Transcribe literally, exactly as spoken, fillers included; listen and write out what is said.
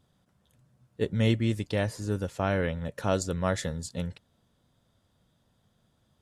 It may be the gases of the firing that caused the Martians' incandescence.